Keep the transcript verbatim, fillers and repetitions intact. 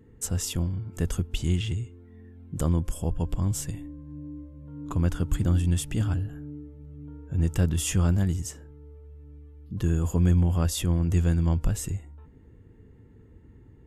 sensation d'être piégé dans nos propres pensées, comme être pris dans une spirale, un état de suranalyse, de remémoration d'événements passés.